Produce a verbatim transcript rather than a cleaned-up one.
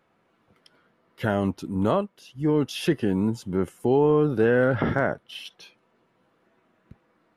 Count not your chickens before they're hatched.